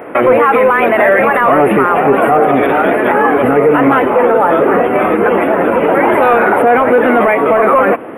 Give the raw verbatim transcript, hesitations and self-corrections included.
We have a line that everyone else oh, follows. I'm not in the one. So, so I don't live in the right part of the